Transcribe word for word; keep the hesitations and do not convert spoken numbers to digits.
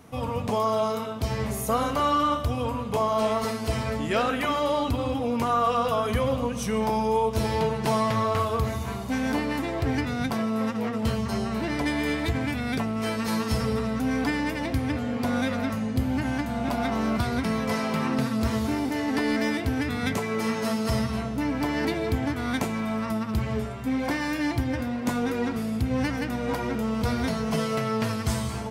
Kurban, sana kurban, yar yoluna yolcu kurban.